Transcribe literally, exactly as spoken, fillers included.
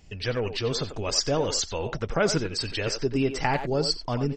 General Joseph Guastella spoke, the president suggested the attack was unintentional.